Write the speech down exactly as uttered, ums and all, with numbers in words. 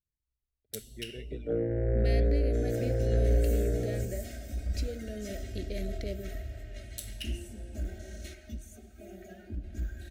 Ber ndege mager loyo e Uganda, Tieno e Entebbe.